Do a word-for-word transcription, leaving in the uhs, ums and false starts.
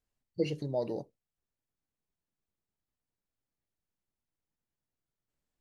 نخش في الموضوع.